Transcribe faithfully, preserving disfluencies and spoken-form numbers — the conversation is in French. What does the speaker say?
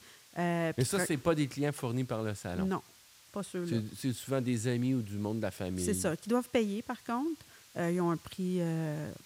Euh, Mais ça, tra- c'est pas des clients fournis par le salon? Non, pas ceux-là. C'est, c'est souvent des amis ou du monde de la famille? C'est ça, qui doivent payer, par contre. Euh, ils ont un prix euh,